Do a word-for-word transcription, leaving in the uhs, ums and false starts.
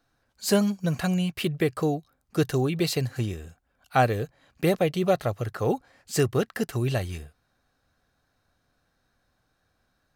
जों नोंथांनि फिडबेकखौ गोथौवै बेसेन होयो आरो बेबायदि बाथ्राफोरखौ जोबोद गोथौवै लायो।